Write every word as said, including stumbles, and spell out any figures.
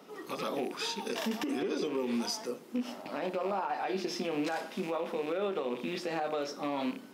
I was like, oh shit, there is a room in this stuff. I ain't gonna lie, I used to see him knock people out for real though. He used to have us um